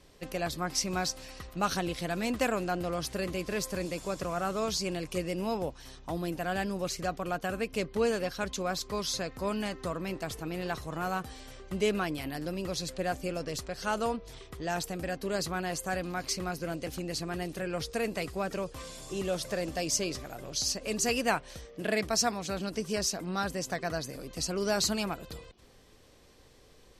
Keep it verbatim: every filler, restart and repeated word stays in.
que las máximas bajan ligeramente, rondando los treinta y tres a treinta y cuatro grados, y en el que de nuevo aumentará la nubosidad por la tarde, que puede dejar chubascos con tormentas también en la jornada de mañana. El domingo se espera cielo despejado. Las temperaturas van a estar en máximas durante el fin de semana entre los treinta y cuatro y los treinta y seis grados. Enseguida repasamos las noticias más destacadas de hoy. Te saluda Sonia Maroto.